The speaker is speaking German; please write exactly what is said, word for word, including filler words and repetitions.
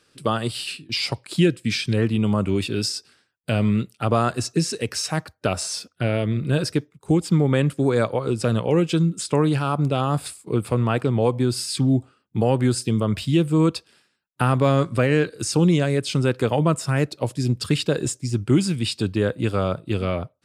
war ich schockiert, wie schnell die Nummer durch ist. Ähm, aber es ist exakt das. Ähm, ne, es gibt einen kurzen Moment, wo er seine Origin-Story haben darf, von Michael Morbius zu Morbius, dem Vampir wird. Aber weil Sony ja jetzt schon seit geraumer Zeit auf diesem Trichter ist, diese Bösewichte der ihrer, ihrer